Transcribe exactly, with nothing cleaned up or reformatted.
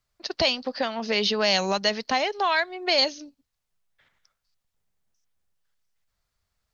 Muito tempo que eu não vejo ela. Ela deve estar enorme mesmo.